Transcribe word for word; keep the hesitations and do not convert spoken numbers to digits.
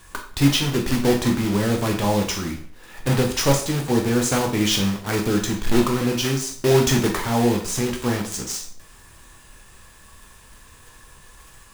teaching the people to beware of idolatry, and of trusting for their salvation either to pilgrimages or to the cowl of Saint Francis.